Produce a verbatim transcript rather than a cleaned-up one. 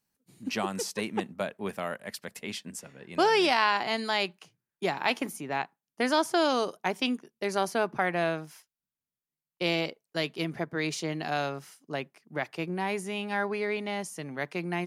John's statement, but with our expectations of it. You know well, yeah. And like, yeah, I can see that. There's also, I think there's also a part of it, like in preparation of like recognizing our weariness and recognizing